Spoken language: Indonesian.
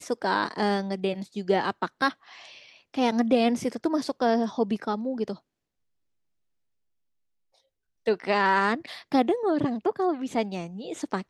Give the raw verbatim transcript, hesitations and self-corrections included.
suka uh, ngedance juga. Apakah kayak ngedance itu tuh masuk ke hobi kamu gitu? Tuh kan, kadang orang tuh kalau bisa nyanyi